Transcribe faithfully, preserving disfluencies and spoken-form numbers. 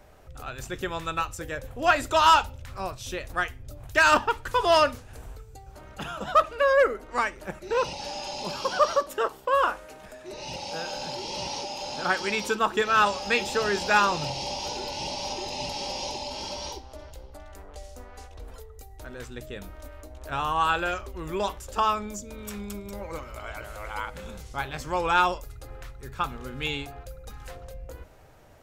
Oh, just lick him on the nuts again. What? He's got up! Oh, shit. Right. Get up! Come on! Oh, no! Right. What the fuck? Uh, Alright, we need to knock him out. Make sure he's down. And let's lick him. Ah, oh, look. We've locked tongues. Right, let's roll out. You're coming with me.